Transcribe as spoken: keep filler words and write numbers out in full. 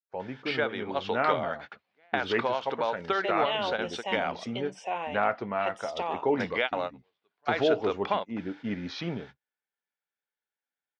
van die kunnen we inmiddels namaken. Dus wetenschappers zijn in staat om de iricine na te maken uit E. coli-bacteriën. Vervolgens wordt die iricine